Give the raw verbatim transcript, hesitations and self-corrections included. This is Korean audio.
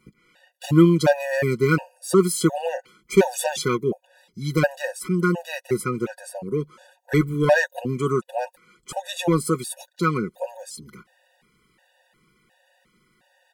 기능장애에 대한 서비스 제공을 최우선시하고 이 단계, 삼 단계 대상자를 대상으로 외부와의 공조를 통한 초기 지원 서비스 확장을 권고했습니다.